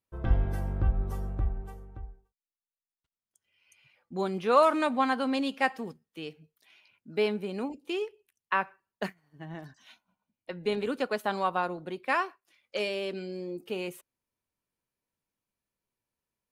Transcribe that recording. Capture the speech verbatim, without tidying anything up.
Buongiorno e buona domenica a tutti. Benvenuti a benvenuti a questa nuova rubrica, ehm, che s